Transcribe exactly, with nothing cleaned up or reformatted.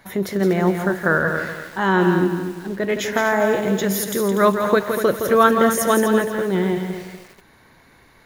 into the mail for her. Um, I'm going to try and just do a real quick flip through on this one. I'm not going to